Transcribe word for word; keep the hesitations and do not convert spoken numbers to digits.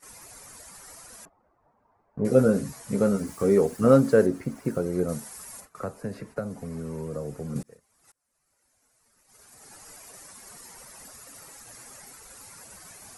이거는 이거는 거의 오만 원짜리 피티 가격이랑 같은 식단 공유라고 보면 돼.